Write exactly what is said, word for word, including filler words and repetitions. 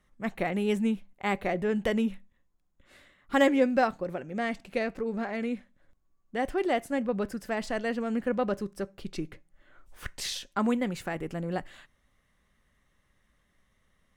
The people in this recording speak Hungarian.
meg kell nézni, el kell dönteni. Ha nem jön be, akkor valami mást ki kell próbálni. De hát hogy lehetsz nagy babacuc vásárlásban, amikor a babacuccok kicsik? Amúgy nem is feltétlenül le...